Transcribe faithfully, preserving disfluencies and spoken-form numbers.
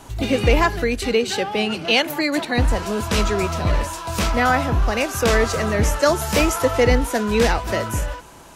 because they have free two-day shipping and free returns at most major retailers. Now I have plenty of storage and there's still space to fit in some new outfits.